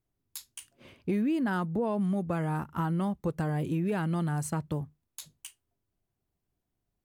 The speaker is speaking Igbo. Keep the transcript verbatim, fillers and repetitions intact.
iri na abụọ mụbara anọ pụtara iri anọ na asatọ.